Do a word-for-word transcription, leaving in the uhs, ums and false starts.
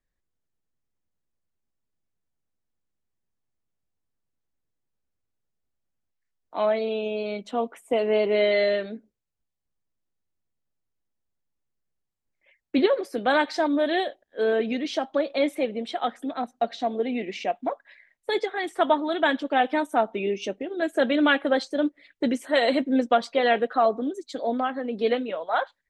Ay çok severim. Biliyor musun ben akşamları e, yürüyüş yapmayı en sevdiğim şey aslında as- akşamları yürüyüş yapmak. Sadece hani sabahları ben çok erken saatte yürüyüş yapıyorum. Mesela benim arkadaşlarım da biz he- hepimiz başka yerlerde kaldığımız için onlar hani gelemiyorlar.